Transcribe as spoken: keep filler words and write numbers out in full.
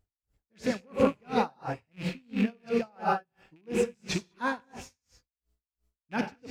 They're saying we're from God, and He knows God listens to us. Not to the